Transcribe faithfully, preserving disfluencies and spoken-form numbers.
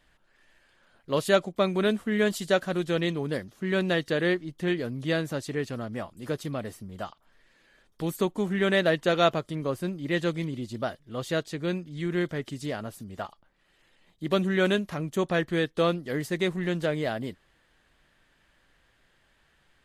러시아 국방부는 훈련 시작 하루 전인 오늘 훈련 날짜를 이틀 연기한 사실을 전하며 이같이 말했습니다. 보스토크 훈련의 날짜가 바뀐 것은 이례적인 일이지만 러시아 측은 이유를 밝히지 않았습니다. 이번 훈련은 당초 발표했던 열세 개 훈련장이 아닌